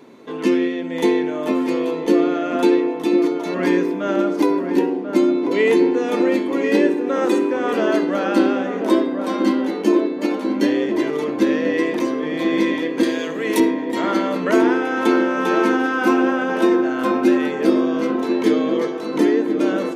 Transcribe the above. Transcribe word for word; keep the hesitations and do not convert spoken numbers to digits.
Dreaming of a white Christmas, Christmas, with every Christmas gonna ride. May your days be merry and bright, and may all your Christmas